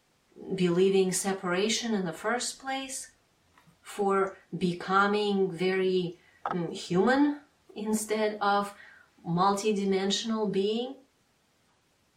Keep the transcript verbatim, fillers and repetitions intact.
believing separation in the first place, for becoming very um, human instead of multidimensional being.